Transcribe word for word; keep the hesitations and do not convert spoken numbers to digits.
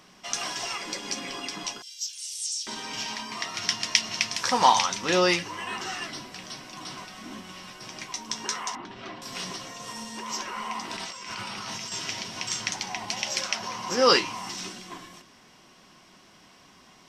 Come on, really? Really?